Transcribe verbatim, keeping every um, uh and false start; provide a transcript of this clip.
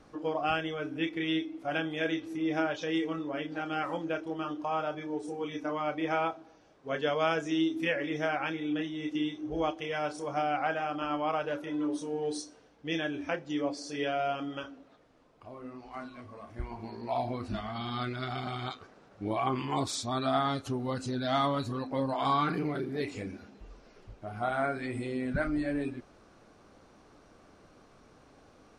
القرآن والذكر فلم يرد فيها شيء، وإنما عمدة من قال بوصول ثوابها وجواز فعلها عن الميت هو قياسها على ما ورد في النصوص من الحج والصيام. قول المؤلف رحمه الله تعالى: وأما الصلاة وتلاوة القرآن والذكر فهذه لم يرد